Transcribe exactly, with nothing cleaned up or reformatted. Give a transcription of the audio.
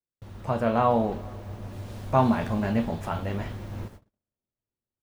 พอจะเล่าเป้าหมายตรงนั้นให้ผมฟังได้ไหม